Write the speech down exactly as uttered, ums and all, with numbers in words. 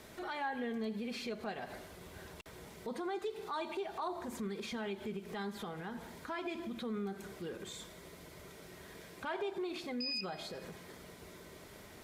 ayarlarına giriş yaparak otomatik I P alt kısmını işaretledikten sonra kaydet butonuna tıklıyoruz. Kaydetme işlemimiz başladı.